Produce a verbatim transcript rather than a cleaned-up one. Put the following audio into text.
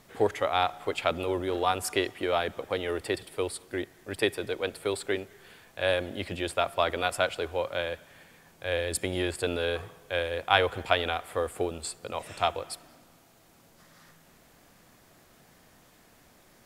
portrait app, which had no real landscape U I, but when you rotated full screen, rotated, it went to full screen. Um, you could use that flag, and that's actually what uh, uh, is being used in the uh, I O Companion app for phones, but not for tablets.